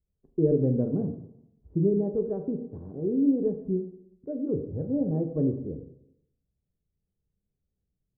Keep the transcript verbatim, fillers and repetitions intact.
एयरबेन्डरमा cinematography साह्रै निरस थियो र यो हेर्ने लायक पनि थिएन।